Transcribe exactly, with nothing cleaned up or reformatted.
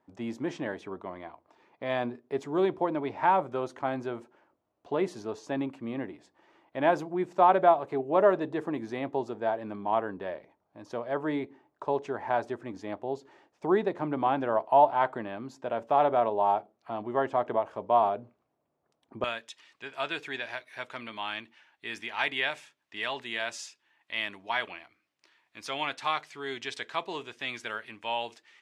these missionaries who were going out. And it's really important that we have those kinds of places, those sending communities. And as we've thought about, okay, what are the different examples of that in the modern day? And so every culture has different examples. Three that come to mind that are all acronyms that I've thought about a lot. Um, we've already talked about Chabad, but the other three that ha- have come to mind is the I D F, the L D S, and Y WAM. And so I want to talk through just a couple of the things that are involved